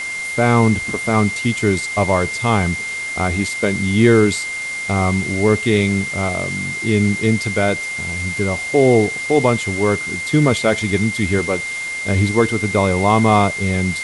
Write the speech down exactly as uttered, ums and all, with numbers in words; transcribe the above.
profound, profound teachers of our time. Uh, he spent years um, working um, in in Tibet. Uh, he did a whole whole bunch of work, too much to actually get into here, but uh, he's worked with the Dalai Lama and